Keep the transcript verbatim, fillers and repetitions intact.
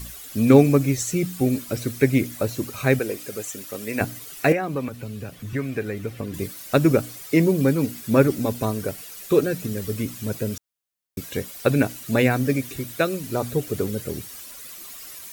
ꯅꯣꯡꯃꯒꯤ ꯁꯤ ꯄꯨꯡ ꯑꯁꯨꯛꯇꯒꯤ ꯑꯁꯨꯛ ꯍꯥꯏꯕ ꯂꯩꯇꯕ ꯁꯤꯟꯐꯝꯅꯤꯅ ꯑꯌꯥꯝꯕ ꯃꯇꯝꯗ ꯌꯨꯝꯗ ꯂꯩꯕ ꯐꯪꯗꯦ ꯑꯗꯨꯒ ꯏꯃꯨꯡ ꯃꯅꯨꯡ ꯃꯔꯨꯞ ꯃꯄꯥꯡꯒ ꯇꯣꯠꯅ ꯇꯤꯟꯅꯕꯒꯤ ꯃꯇꯝ ꯂꯩꯇ꯭ꯔꯦ ꯑꯗꯨꯅ ꯃꯌꯥꯝꯗꯒꯤ ꯈꯤꯇꯪ ꯂꯥꯞꯊꯣꯛꯄꯗꯧꯅ ꯇꯧꯏ꯫